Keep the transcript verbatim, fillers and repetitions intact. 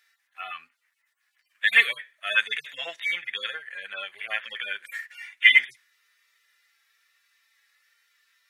Um, anyway, uh, they get the whole team together, and uh, we have like a game.